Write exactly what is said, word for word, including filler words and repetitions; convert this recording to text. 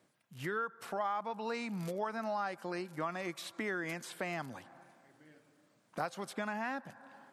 you're probably more than likely going to experience family. Amen. That's what's going to happen.